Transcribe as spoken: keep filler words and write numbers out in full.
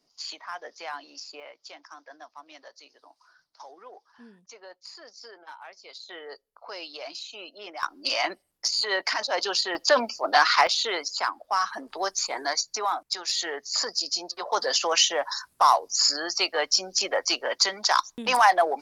其他的这样一些健康等等方面的这种投入。嗯，这个赤字呢，而且是会延续一两年，是看出来就是政府呢还是想花很多钱呢，希望就是刺激经济或者说是保持这个经济的这个增长。另外呢，我们